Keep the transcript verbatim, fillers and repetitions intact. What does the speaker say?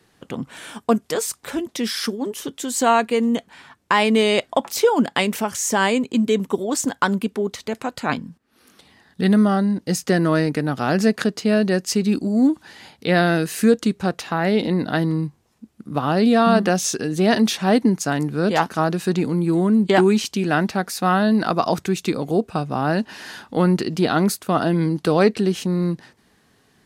Und das könnte schon sozusagen eine Option einfach sein in dem großen Angebot der Parteien. Linnemann ist der neue Generalsekretär der C D U. Er führt die Partei in ein Wahljahr, hm. das sehr entscheidend sein wird, ja. gerade für die Union, ja. durch die Landtagswahlen, aber auch durch die Europawahl. Und die Angst vor einem deutlichen